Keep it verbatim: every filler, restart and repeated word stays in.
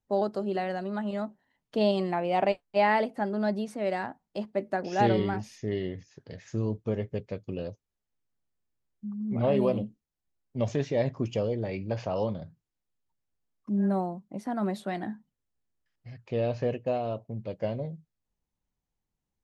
fotos y la verdad me imagino que en la vida real, estando uno allí, se verá espectacular o Sí, más. sí, es es súper espectacular. Mm, No, y bueno, Vale, no sé si has escuchado de la isla Saona. no, esa no me suena. Queda cerca a Punta Cana